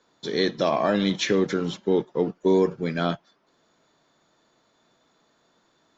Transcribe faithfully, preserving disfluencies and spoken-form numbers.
it the only children's book award winner.